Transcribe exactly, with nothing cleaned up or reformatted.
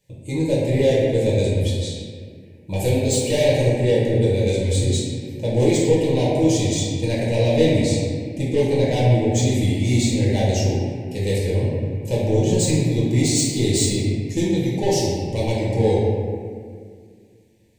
Είναι τα τρία επίπεδα δέσμευσης. Μαθαίνοντας ποια είναι αυτά τα τρία επίπεδα δέσμευσης, θα μπορείς πρώτον να ακούσεις και να καταλαβαίνεις τι πρόκειται να κάνουν οι υποψήφοι ή οι συνεργάτες σου, και δεύτερον, θα μπορείς να συνειδητοποιήσεις και εσύ ποιο είναι το δικό σου πραγματικό